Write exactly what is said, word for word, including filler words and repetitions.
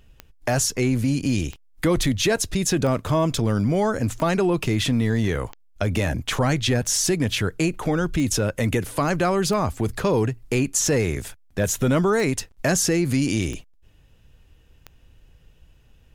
S A V E. Go to jets pizza dot com to learn more and find a location near you. Again, try Jet's signature eight-corner pizza and get five dollars off with code eight save. That's the number eight, S A V E.